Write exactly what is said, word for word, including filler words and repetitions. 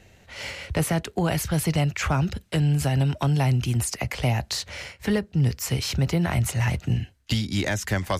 Das hat U S-Präsident Trump in seinem Online-Dienst erklärt. Philipp Nützig mit den Einzelheiten. Die I S-Kämpfer